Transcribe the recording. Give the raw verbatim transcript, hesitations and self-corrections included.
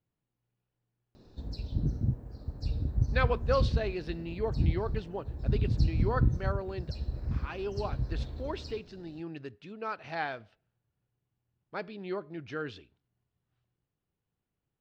Now, what they'll say is in New York, New York is one. I think it's New York, Maryland, Iowa. There's four states in the union that do not have, might be New York, New Jersey.